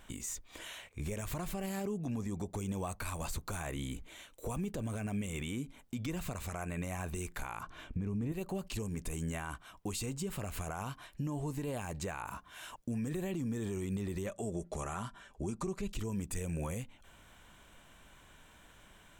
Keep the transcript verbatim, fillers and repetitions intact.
Gera barabara ya rungu muthiũngũko-inĩ wa Kahawa Sukari kwa mita magana meri, ingira barabara nene ya Thika mĩrũmĩrĩre kwa kilomita inya, ũcenjie barabara no ũhũthĩre ya nja. Umĩrĩra riumĩrĩro-inĩ rĩrĩa ũgũkora wĩkũrũke kilomita ĩmwe